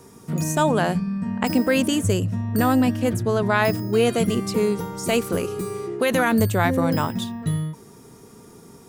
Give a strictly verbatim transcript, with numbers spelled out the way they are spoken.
From solar, I can breathe easy, knowing my kids will arrive where they need to safely, whether I'm the driver or not.